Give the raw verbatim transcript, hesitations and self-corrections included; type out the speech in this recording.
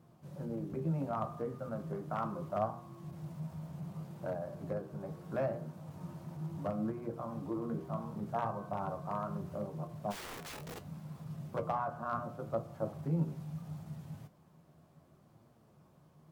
In the beginning of Chaitanya Charitamrita, uh, it has been explained, Bandeham Guru Nisham Nitavataraka Nisham Bhakta Prakashang Satat Shakti.